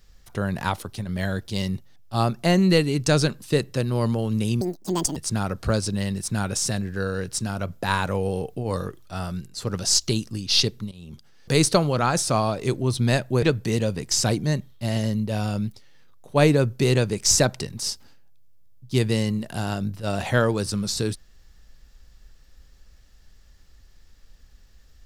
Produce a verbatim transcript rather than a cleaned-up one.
after an African-American, um, and that it doesn't fit the normal naming convention. It's not a president, it's not a senator, it's not a battle or um, sort of a stately ship name. Based on what I saw, it was met with a bit of excitement and um, quite a bit of acceptance, given um, the heroism associated